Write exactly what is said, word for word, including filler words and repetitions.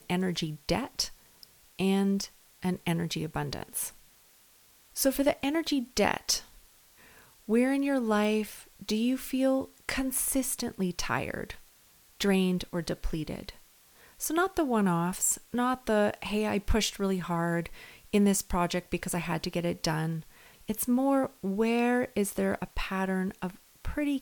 energy debt and an energy abundance. So for the energy debt, where in your life do you feel consistently tired, drained, or depleted? So not the one-offs, not the, hey, I pushed really hard in this project because I had to get it done. It's more, where is there a pattern of pretty